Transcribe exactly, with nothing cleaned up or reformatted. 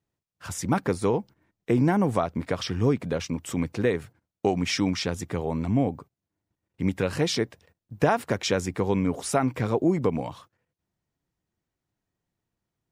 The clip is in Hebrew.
חסימה כזו אינה נובעת מכך שלא הקדשנו תשומת לב, או משום שהזיכרון נמוג. היא מתרחשת דווקא כשהזיכרון מאוחסן כראוי במוח.